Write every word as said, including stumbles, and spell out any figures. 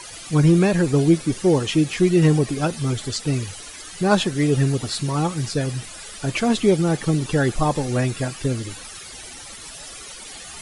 When he met her the week before, she had treated him with the utmost esteem. Now she greeted him with a smile and said, "I trust you have not come to carry Papa away in captivity."